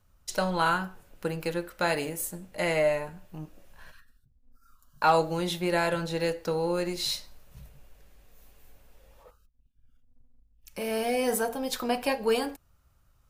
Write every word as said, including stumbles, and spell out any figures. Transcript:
Estão lá, por incrível que pareça. É, alguns viraram diretores. É, exatamente como é que aguenta.